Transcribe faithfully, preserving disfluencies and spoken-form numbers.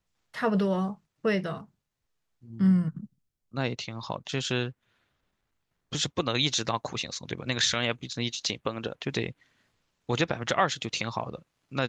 差不多会的。嗯，嗯，那也挺好，就是不是不能一直当苦行僧，对吧？那个绳儿也不能一直紧绷着，就得，我觉得百分之二十就挺好的。那